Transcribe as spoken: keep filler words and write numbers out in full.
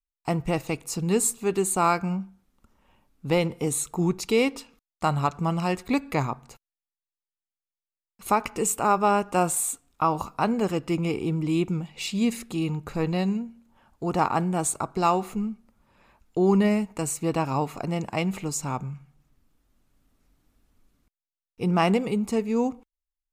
Ein Perfektionist würde sagen, wenn es gut geht, dann hat man halt Glück gehabt. Fakt ist aber, dass auch andere Dinge im Leben schief gehen können oder anders ablaufen, ohne dass wir darauf einen Einfluss haben. In meinem Interview